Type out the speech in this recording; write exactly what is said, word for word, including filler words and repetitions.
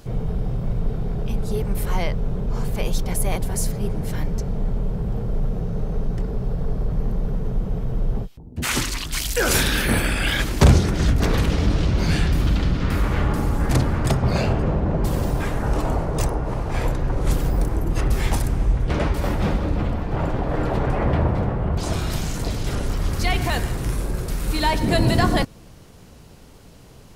In jedem Fall hoffe ich, dass er etwas Frieden fand. Jacob! Vielleicht können wir doch...